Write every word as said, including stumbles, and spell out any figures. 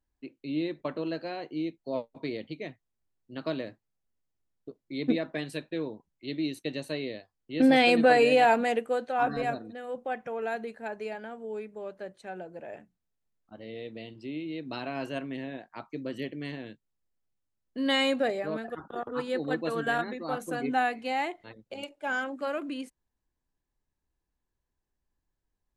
ये पटोले का ये कॉपी है, ठीक है, नकल है। तो ये भी आप पहन सकते हो, ये भी इसके जैसा ही है, ये सस्ते नहीं में पड़ जाएगा भैया, मेरे को तो अभी बारह हजार में। आपने वो पटोला दिखा दिया ना, वो ही बहुत अच्छा लग रहा है। अरे बहन जी, ये बारह हजार में है, आपके बजट में है। नहीं भैया, तो मेरे को अगर तो आपको अब ये आपको वो पसंद है पटोला ना, भी तो आपको पसंद गिफ्ट। आ गया है। एक काम करो, बीस